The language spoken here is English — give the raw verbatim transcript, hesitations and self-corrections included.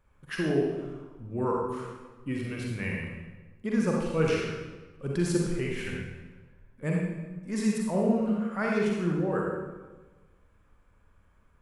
Actual work is misnamed. It is a pleasure, a dissipation, and is its own highest reward.